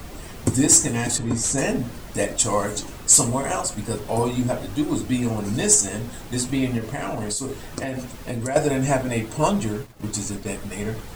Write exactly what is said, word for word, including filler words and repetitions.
this can actually send that charge somewhere else, because all you have to do is be on this end, this being your power end. So, and, and rather than having a plunger, which is a detonator,